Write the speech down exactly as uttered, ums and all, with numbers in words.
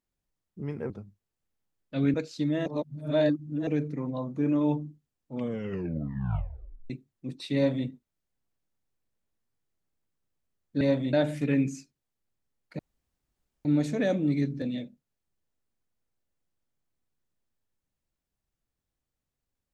مين ابدا؟ لو باك شمال ميرت رونالدينو وتشافي. تشافي لاعب فرنسي، كان مشهور يا ابني جدا يا ابني.